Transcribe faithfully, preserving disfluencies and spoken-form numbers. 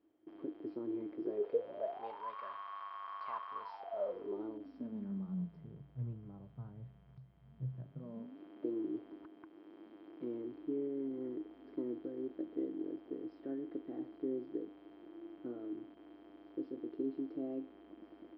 put this on here because I could like make like a capless of Model seven or Model two. I mean Model five. With that little thingy. And here it's kind of blurry, but there was the starter capacitors, the um, specification tag,